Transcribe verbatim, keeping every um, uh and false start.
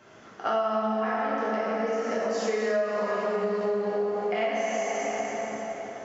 Uh, I've been to like places like Australia or U S.